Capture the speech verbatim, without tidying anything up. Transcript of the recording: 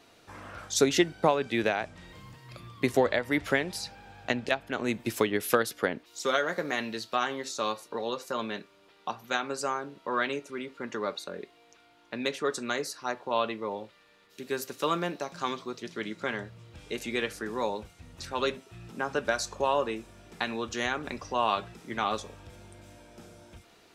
So you should probably do that before every print and definitely before your first print. So what I recommend is buying yourself a roll of filament off of Amazon or any three D printer website, and make sure it's a nice high quality roll, because the filament that comes with your three D printer, if you get a free roll, is probably not the best quality and will jam and clog your nozzle.